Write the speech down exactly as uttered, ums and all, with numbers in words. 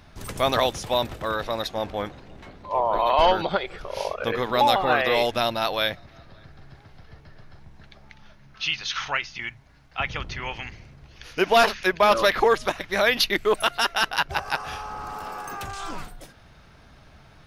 Found their old spawn, or found their spawn point. Oh, oh my god. Don't go around Why? that corner, they're all down that way. Jesus Christ, dude. I killed two of them. They, blast, they bounced no. my corpse back behind you.